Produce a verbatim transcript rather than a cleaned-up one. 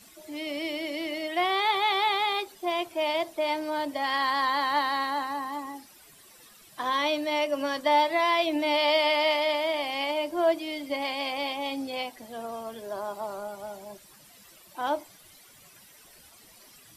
Szüles fekete madár, állj meg, madár, állj meg, hogy üzenjek rólad.